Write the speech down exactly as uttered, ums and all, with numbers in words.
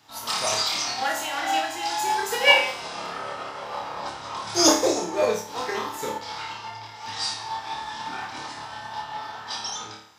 I want to see, I want to see, I want to see, I want to see, I want to see. Ooh, that was fucking awesome.